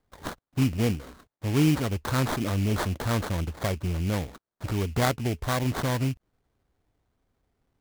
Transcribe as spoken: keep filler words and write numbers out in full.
These windmills, Marines are the constant our nation counts on to fight the unknown. And through adaptable problem solving,